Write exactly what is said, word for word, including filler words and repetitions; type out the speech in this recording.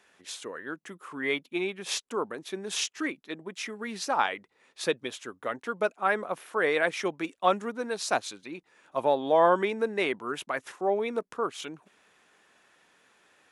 Sawyer, to create any disturbance in the street in which you reside," said Mister Gunter, "but I'm afraid I shall be under the necessity of alarming the neighbors by throwing the person